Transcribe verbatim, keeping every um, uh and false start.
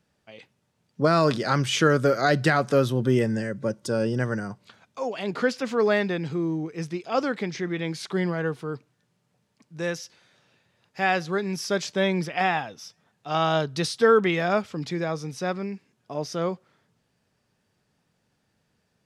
Well, yeah, I'm sure that I doubt those will be in there, but uh, you never know. Oh, and Christopher Landon, who is the other contributing screenwriter for this, has written such things as uh, Disturbia from two thousand seven, also.